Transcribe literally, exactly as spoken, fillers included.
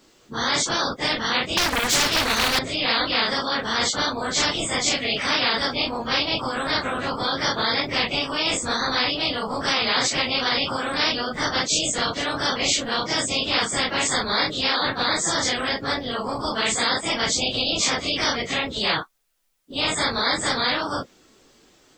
भाजपा उत्तर भारतीय मोर्चा के महामंत्री राम यादव और भाजपा मोर्चा की सचिव रेखा यादव ने मुंबई में कोरोना प्रोटोकॉल का पालन करते हुए इस महामारी में लोगों का इलाज करने वाले कोरोना योद्धा पच्चीस डॉक्टरों का विश्व डॉक्टर्स डे के अवसर पर सम्मान किया और पाँच सौ जरूरतमंद लोगों को बरसात से बचने के लिए छतरी का वितरण किया। यह सम्मान समारोह